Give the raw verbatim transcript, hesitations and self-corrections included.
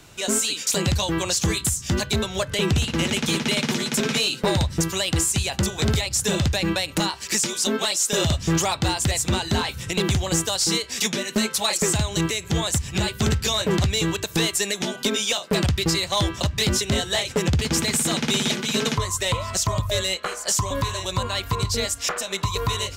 See, slinging coke on the streets, I give them what they need and they give that green to me. Uh, it's plain to see I do it gangster. Bang bang pop, cause you's a wankster. Drive-bys, that's my life. And if you wanna start shit, you better think twice, cause I only think once. Knife with a gun, I'm in with the feds and they won't give me up. Got a bitch at home, a bitch in L A, and a bitch that suck me every other Wednesday. A strong feeling, a strong feeling with my knife in your chest. Tell me, do you feel it?